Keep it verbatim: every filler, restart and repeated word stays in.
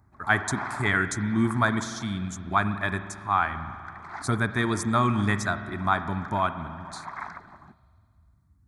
I took care to move my machines one at a time, so that there was no let-up in my bombardment.